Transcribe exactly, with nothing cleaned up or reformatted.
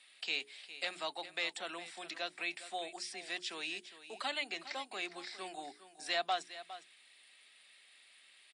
ke emva kokubethwa lo mfundi ka grade four uSive Joyi ukhale ngenhloko ebuhlungu zeyabazi